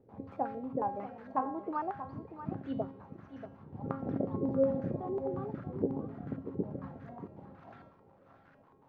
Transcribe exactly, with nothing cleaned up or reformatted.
चांगली जागा आहे. सांगू तुम्हाला सांगू तुम्हाला ती बघा ती बघा.